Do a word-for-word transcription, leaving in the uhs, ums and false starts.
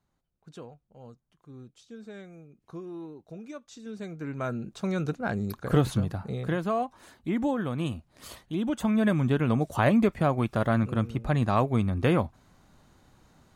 그죠. 어, 그 취준생, 그 공기업 취준생들만 청년들은 아니니까요. 그렇습니다. 그렇죠? 예. 그래서 일부 언론이 일부 청년의 문제를 너무 과잉 대표하고 있다라는 그런 음. 비판이 나오고 있는데요.